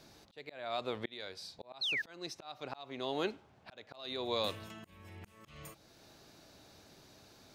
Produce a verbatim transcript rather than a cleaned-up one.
Check out our other videos or ask the friendly staff at Harvey Norman how to colour your world.